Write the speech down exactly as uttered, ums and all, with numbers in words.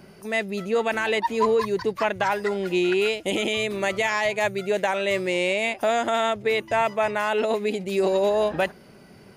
मैं वीडियो बना लेती हूँ, यूट्यूब पर डाल दूंगी। मजा आएगा वीडियो डालने में। हाँ हाँ बेटा बना लो वीडियो।